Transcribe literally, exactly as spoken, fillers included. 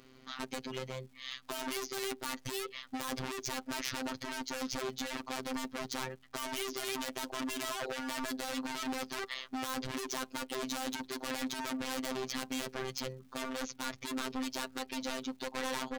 হাতে তুলে দেন। কংগ্রেস দলের প্রার্থী মাধুরী চাকমার সমর্থনে চলছে জোর কদমে প্রচার। কংগ্রেস দলের নেতাকর্মীরাও অন্যান্য দলগুলোর মতো মাধুরী চাকমাকে জয়যুক্ত করার জন্য ময়দানে ঝাঁপিয়ে পড়েছেন। কংগ্রেস প্রার্থী মাধুরী চাকমাকে জয়যুক্ত করার আহ্বান